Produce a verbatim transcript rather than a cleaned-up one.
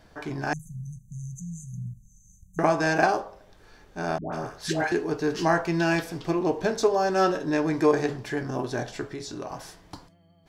Knife. Draw that out, uh, scratch it with the marking knife and put a little pencil line on it, and then we can go ahead and trim those extra pieces off.